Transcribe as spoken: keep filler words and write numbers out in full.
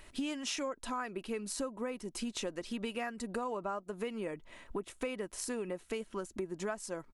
He in short time became so great a teacher that he began to go about the vineyard, which fadeth soon if faithless be the dresser.